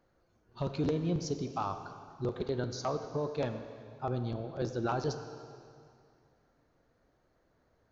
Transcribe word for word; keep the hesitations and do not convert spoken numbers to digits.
Herculaneum City Park, located on South Joachim Avenue, is the largest